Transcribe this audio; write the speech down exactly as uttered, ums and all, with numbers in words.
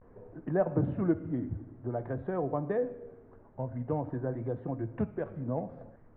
l'herbe sous le pied de l'agresseur rwandais en vidant ces allégations de toute pertinence